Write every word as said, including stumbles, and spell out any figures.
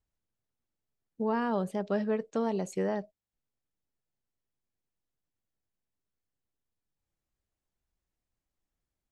Wow, o sea, puedes ver toda la ciudad.